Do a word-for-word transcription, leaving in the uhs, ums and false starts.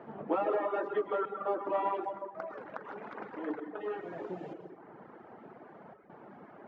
Well done, let's give them an applause.